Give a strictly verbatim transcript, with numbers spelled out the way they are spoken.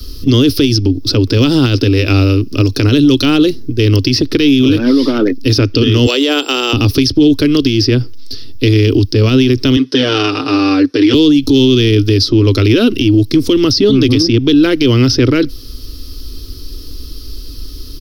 no de Facebook. O sea, usted va a, tele, a, a los canales locales de noticias creíbles. Canales locales. Exacto. Sí. No vaya a, a Facebook a buscar noticias. Eh, usted va directamente a, a, al periódico de, de su localidad y busca información uh-huh. de que si es verdad que van a cerrar